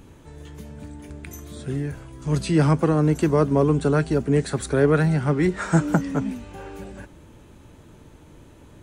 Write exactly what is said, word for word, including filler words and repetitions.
सही है। और जी यहाँ पर आने के बाद मालूम चला कि अपने एक सब्सक्राइबर हैं यहाँ भी।